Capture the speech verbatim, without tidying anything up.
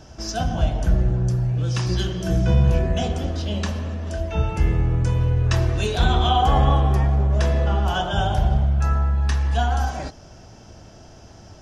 Somewhere was soon make a change. We are all